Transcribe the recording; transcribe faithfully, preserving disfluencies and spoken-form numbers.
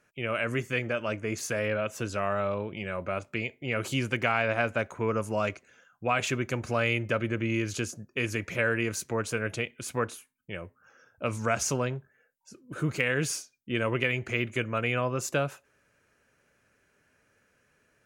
you know, everything that like they say about Cesaro, you know, about being, you know, he's the guy that has that quote of like, why should we complain? W W E is just is a parody of sports entertain sports, you know, of wrestling. Who cares? You know, we're getting paid good money and all this stuff.